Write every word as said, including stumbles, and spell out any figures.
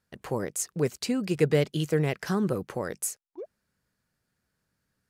ports with two gigabit Ethernet combo ports.